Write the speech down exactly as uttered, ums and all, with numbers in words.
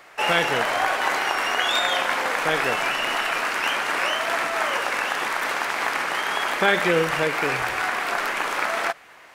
Thank you. Thank you. Thank you. Thank you.